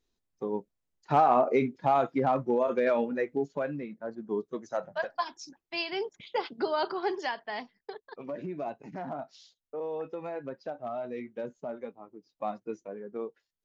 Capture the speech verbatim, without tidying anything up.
तो था, एक था कि हाँ गोवा गया हूँ, लाइक वो फन नहीं था जो दोस्तों के साथ पर आता पेरेंट्स के साथ गोवा कौन जाता है? है। वही बात है ना। तो तो मैं बच्चा था, लाइक दस साल का था, कुछ पाँच दस साल का। तो